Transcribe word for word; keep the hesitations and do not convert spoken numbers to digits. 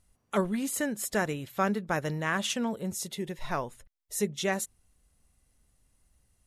A recent study funded by the National Institute of Health suggests